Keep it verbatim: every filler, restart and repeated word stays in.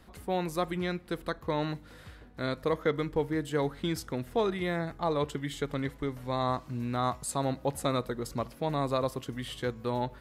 Smartfon zawinięty w taką e, trochę bym powiedział chińską folię, ale oczywiście to nie wpływa na samą ocenę tego smartfona. Zaraz oczywiście do